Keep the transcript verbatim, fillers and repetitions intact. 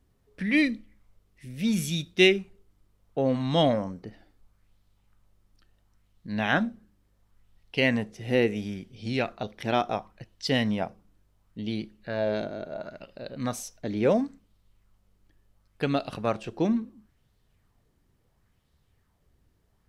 plus visité au monde. نعم، كانت هذه هي القراءة الثانية لنص اليوم. كما أخبرتكم